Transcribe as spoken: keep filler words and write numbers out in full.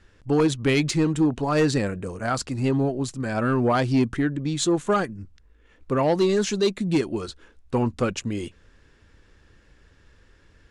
Boys begged him to apply his antidote, asking him what was the matter and why he appeared to be so frightened. But all the answer they could get was, "Don't touch me."